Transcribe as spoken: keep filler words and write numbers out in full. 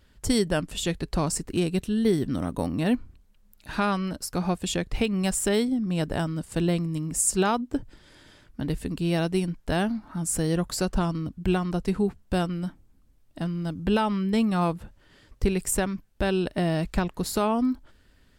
tiden försökte ta sitt eget liv några gånger. Han ska ha försökt hänga sig med en förlängningssladd, men det fungerade inte. Han säger också att han blandat ihop en, en blandning av till exempel eh, kalkosan